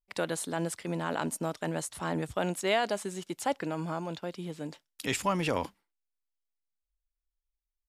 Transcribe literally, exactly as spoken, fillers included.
des Landeskriminalamts Nordrhein-Westfalen. Wir freuen uns sehr, dass Sie sich die Zeit genommen haben und heute hier sind. Ich freue mich auch.